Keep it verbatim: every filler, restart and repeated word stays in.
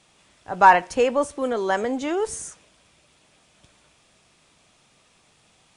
about a tablespoon of lemon juice,